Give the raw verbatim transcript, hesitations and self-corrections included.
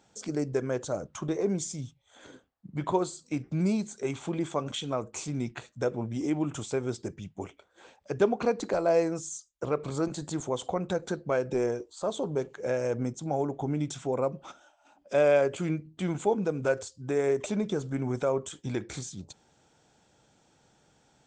escalate the matter to the M E C, because it needs a fully functional clinic that will be able to service the people. A Democratic Alliance representative was contacted by the Sasolburg uh, Metsimaholo Community Forum uh, to, in, to inform them that the clinic has been without electricity.